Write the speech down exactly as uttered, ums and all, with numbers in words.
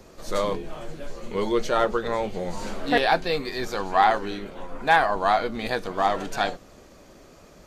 So we'll go try to bring it home for him. Yeah, I think it's a rivalry. Not a rivalry. I mean, it has a rivalry type